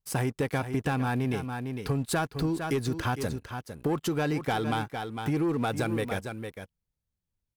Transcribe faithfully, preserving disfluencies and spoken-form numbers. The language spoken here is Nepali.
साहित्यका पिता मानिने थुन्चाथु एजुथाचन पोर्चुगाली कालमा तिरुरमा जन्मेका